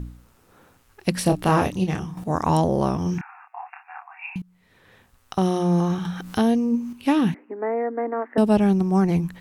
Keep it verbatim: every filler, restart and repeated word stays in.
Except that, you know, we're all alone, ultimately. Uh, and yeah, you may or may not feel better in the morning.